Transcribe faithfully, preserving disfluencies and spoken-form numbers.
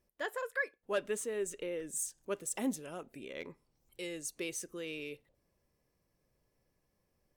That sounds great. What this is, is, what this ended up being, is basically